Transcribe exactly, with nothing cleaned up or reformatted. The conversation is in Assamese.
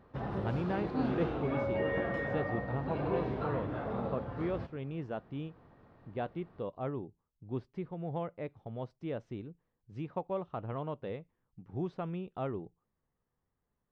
হানিনাই উল্লেখ কৰিছিল যে যোদ্ধাসকলৰ ওচৰত ক্ষত্ৰিয় শ্ৰেণী, জাতি, জ্ঞাতিত্ব আৰু গোষ্ঠীসমূহৰ এক সমষ্টি আছিল যিসকল সাধাৰণতে ভূ-স্বামী আৰু